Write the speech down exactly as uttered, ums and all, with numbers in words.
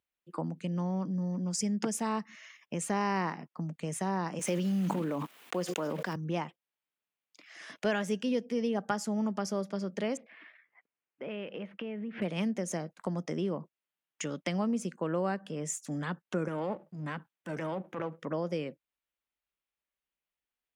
como que no, no, no siento esa, esa, como que esa, ese vínculo, pues puedo cambiar. Pero así que yo te diga paso uno, paso dos, paso tres, eh, es que es diferente. O sea, como te digo, yo tengo a mi psicóloga que es una pro, una pro, pro, pro de